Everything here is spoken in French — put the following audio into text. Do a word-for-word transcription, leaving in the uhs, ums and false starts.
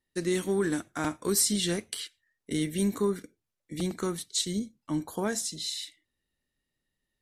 Se déroule à Osijek et Vinkovci en Croatie.